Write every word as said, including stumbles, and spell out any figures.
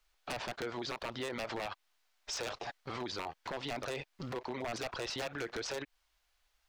afin que vous entendiez ma voix. Certes, vous en conviendrez, beaucoup moins appréciable que celle